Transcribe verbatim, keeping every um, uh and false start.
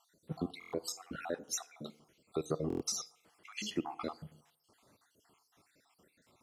Besonders